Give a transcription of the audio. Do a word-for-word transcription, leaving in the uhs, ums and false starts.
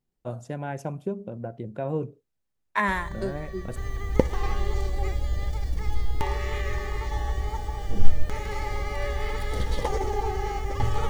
Ờ, xem ai xong trước và đạt điểm cao hơn. À ừ, Đấy. ừ. Và